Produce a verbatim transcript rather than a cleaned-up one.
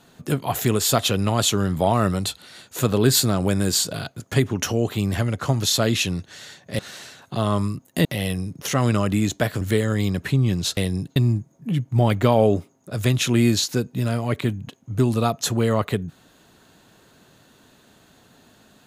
I feel it's such a nicer environment for the listener when there's uh, people talking, having a conversation, and, um, and, and throwing ideas back on varying opinions. And, and my goal eventually is that, you know, I could build it up to where I could